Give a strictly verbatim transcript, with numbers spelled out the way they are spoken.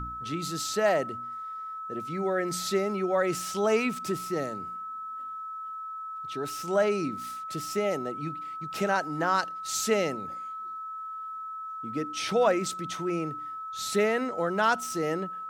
Jesus said that if you are in sin, you are a slave to sin. That you're a slave to sin, that you, you cannot not sin. You get choice between sin or not sin